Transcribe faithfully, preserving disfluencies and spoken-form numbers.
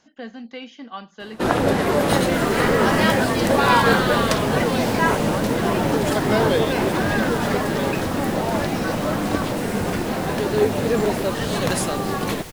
Presentation on silicon.